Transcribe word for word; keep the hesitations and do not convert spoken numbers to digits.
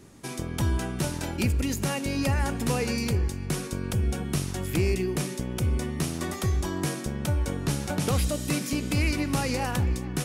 И в признания твои верю. То, что ты теперь моя,